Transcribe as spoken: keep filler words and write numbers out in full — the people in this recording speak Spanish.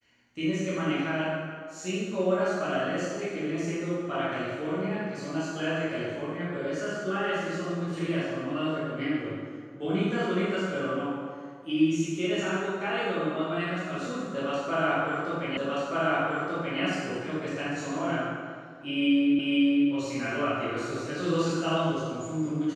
Tienes que manejar cinco horas para el este, que viene siendo para California, que son las playas de California, pero esas playas sí son muy frías, no, no las recomiendo. Bonitas, bonitas, pero no. Y si quieres algo cálido, nomás manejas para el sur, te vas para Puerto Peña- te vas para Puerto Peñasco, creo que está en Sonora, y, y- o Sinaloa, tío, esos, esos dos estados los confundo mucho.